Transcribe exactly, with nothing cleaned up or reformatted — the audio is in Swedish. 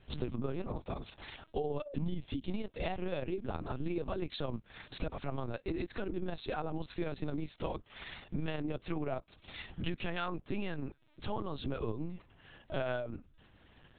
Så det får börja någonstans. Och nyfikenhet är rörig ibland. Att leva liksom, släppa fram andra. It's gonna be messy. Alla måste få göra sina misstag. Men jag tror att du kan ju antingen ta någon som är ung. Um,